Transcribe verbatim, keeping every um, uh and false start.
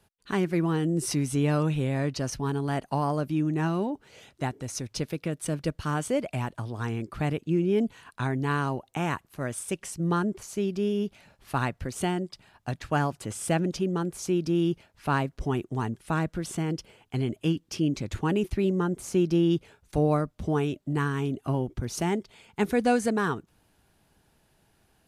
Hi everyone, Susie O here. Just want to let all of you know that the certificates of deposit at Alliant Credit Union are now at, for a six-month C D, five percent, a twelve to seventeen-month C D, five point one five percent, and an eighteen to twenty-three-month C D, four point nine zero percent. And for those amounts